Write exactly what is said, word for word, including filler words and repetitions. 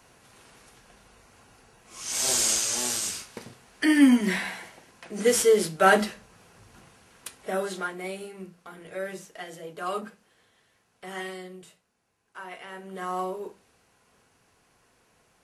This is Bud. That was my name on Earth as a dog, and I am now